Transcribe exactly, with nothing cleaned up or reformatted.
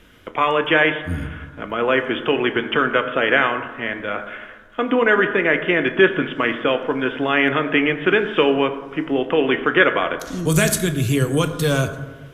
Apologize. Uh, my life has totally been turned upside down, and uh, I'm doing everything I can to distance myself from this lion hunting incident so uh, people will totally forget about it. Well, that's good to hear. What, uh,